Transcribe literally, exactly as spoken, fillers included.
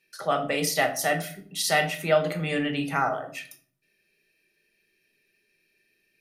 club based at Sedge- Sedgefield Community College.